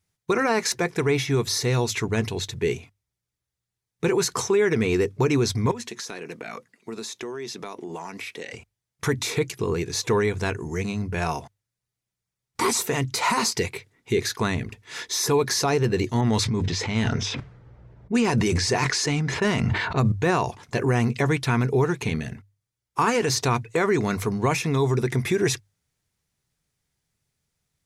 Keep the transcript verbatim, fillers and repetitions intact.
What did I expect the ratio of sales to rentals to be? But it was clear to me that what he was most excited about were the stories about launch day, particularly the story of that ringing bell. "That's fantastic!" he exclaimed, so excited that he almost moved his hands. We had the exact same thing, a bell that rang every time an order came in. I had to stop everyone from rushing over to the computers.